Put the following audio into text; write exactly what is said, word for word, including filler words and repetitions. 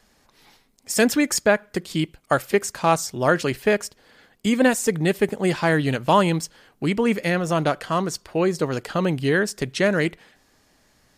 Since we expect to keep our fixed costs largely fixed, even at significantly higher unit volumes, we believe Amazon dot com is poised over the coming years to generate